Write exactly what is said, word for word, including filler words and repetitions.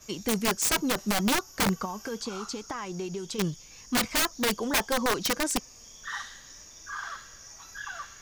Từ việc sáp nhập nhà nước cần có cơ chế chế tài để điều chỉnh. Mặt khác, đây cũng là cơ hội cho các dịch